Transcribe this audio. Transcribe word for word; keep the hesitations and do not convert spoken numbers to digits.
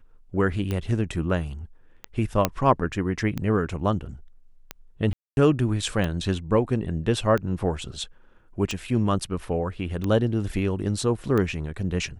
where he had hitherto lain, he thought proper to retreat nearer to London, and he showed to his friends his broken and disheartened forces, which a few months before he had led into the field in so flourishing a condition.